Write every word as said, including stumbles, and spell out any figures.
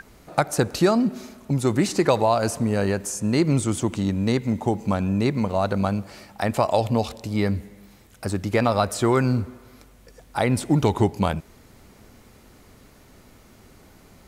akzeptieren. Umso wichtiger war es mir jetzt neben Suzuki, neben Koopman, neben Rademann einfach auch noch die, also die Generation eins unter Koopman.